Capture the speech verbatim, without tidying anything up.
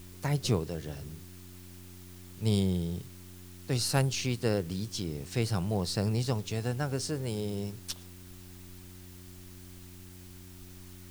待久的人，你对山区的理解非常陌生，你总觉得那个是你